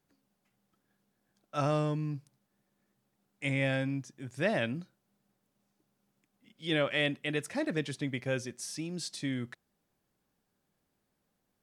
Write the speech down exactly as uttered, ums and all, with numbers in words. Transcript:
Um, and then, you know, and, and it's kind of interesting because it seems to